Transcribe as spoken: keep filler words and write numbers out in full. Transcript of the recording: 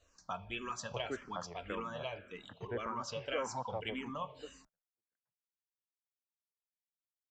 expandirlo hacia atrás o expandirlo adelante y curvarlo hacia atras y comprimirlo,